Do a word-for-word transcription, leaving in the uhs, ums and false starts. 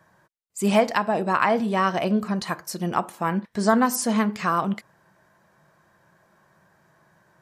Sie hält aber über all die Jahre engen Kontakt zu den Opfern, besonders zu Herrn K. und